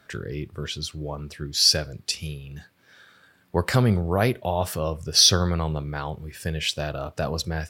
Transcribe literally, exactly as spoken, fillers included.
chapter eight, verses one through seventeen. We're coming right off of the Sermon on the Mount. We finished that up. That was